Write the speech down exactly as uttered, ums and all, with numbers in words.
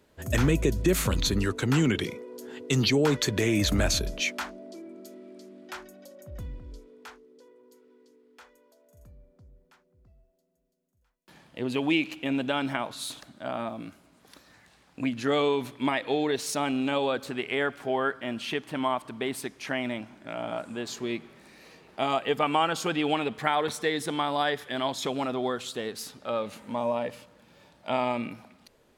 and make a difference in your community. Enjoy today's message. It was a week in the Dunn house. Um, we drove my oldest son, Noah, to the airport and shipped him off to basic training uh, this week. Uh, if I'm honest with you, one of the proudest days of my life and also one of the worst days of my life. Um,